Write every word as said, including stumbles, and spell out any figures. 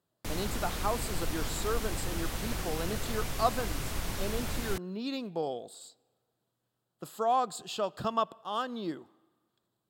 and into the houses of your servants and your people, and into your ovens and into your kneading bowls. The frogs shall come up on you,